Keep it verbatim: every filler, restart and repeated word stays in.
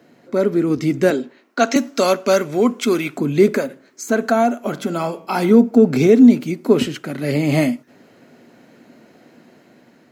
पर विरोधी दल कथित तौर पर वोट चोरी को लेकर सरकार और चुनाव आयोग को घेरने की कोशिश कर रहे हैं।